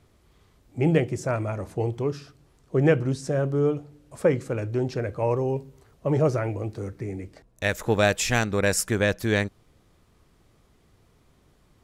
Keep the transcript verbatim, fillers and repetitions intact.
Mindenki számára fontos, hogy ne Brüsszelből a fejük felett döntsenek arról, ami hazánkban történik. F. Kovács Sándor ezt követően